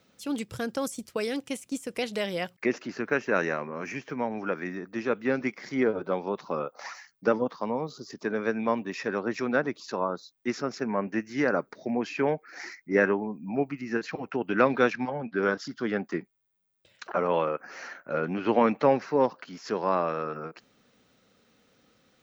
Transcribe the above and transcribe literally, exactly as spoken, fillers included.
Du printemps citoyen, qu'est-ce qui se cache derrière? Qu'est-ce qui se cache derrière? Ben, justement, vous l'avez déjà bien décrit euh, dans votre, euh, dans votre annonce. C'est un événement d'échelle régionale et qui sera s- essentiellement dédié à la promotion et à la mobilisation autour de l'engagement de la citoyenneté. Alors, euh, euh, nous aurons un temps fort qui sera, euh,